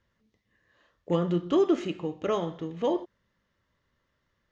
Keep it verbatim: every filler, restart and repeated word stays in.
Quando tudo ficou pronto, voltou